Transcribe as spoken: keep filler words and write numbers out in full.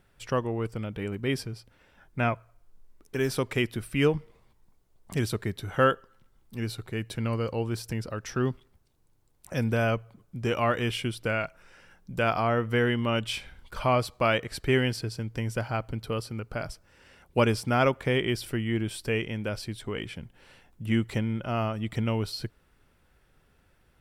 struggle with on a daily basis. Now, it is okay to feel. It is okay to hurt. It is okay to know that all these things are true, and that there are issues that that are very much caused by experiences and things that happened to us in the past. What is not okay is for you to stay in that situation. You can uh, you can always